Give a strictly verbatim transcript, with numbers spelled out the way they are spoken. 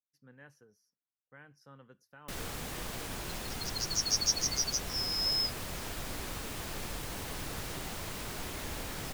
Meneses, grandson of its founder.